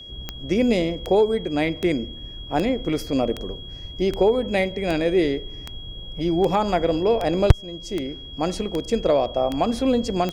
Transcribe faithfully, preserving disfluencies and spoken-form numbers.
దీన్ని Covid nineteen అని పిలుస్తున్నారు. ఇప్పుడు ఈ కోవిడ్ నైన్టీన్ అనేది ఈ వుహాన్ నగరంలో యానిమల్స్ నుంచి మనుషులకు వచ్చిన తర్వాత మనుషుల నుంచి మనుషులు